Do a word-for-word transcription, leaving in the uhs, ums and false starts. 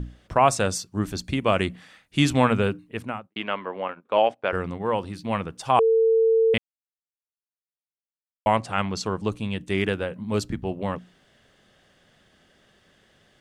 process, Rufus Peabody, he's one of the, if not the number one golf bettor in the world, he's one of the top. A long time was sort of looking at data that most people weren't.